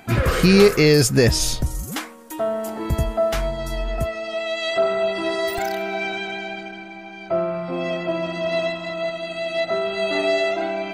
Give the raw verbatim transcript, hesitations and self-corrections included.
Here is this.